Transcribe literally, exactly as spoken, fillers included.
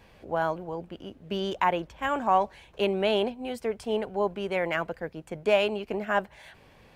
Well, we'll be, be at a town hall in Maine. News thirteen will be there in Albuquerque today, and you can have